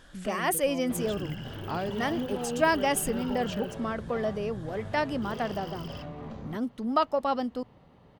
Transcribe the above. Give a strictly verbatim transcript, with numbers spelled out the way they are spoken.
Gas ಏಜೆನ್ಸಿಯವ್ರು ನನ್ extra gas cylinder book ಮಾಡ್ಕೊಳ್ಳದೇ ಒರ್ಟಾಗಿ ಮಾತಾಡ್ದಾಗ ನಂಗ್ ತುಂಬಾ ಕೋಪ ಬಂತು.